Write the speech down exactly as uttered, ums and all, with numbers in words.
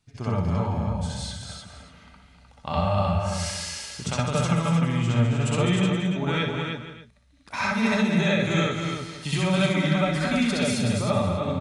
있더라고요. 아, 잠깐 설명을 드리자면 저희는 올해 하긴 했는데 그 기존에 그 일반 틀이 있지 않습니까?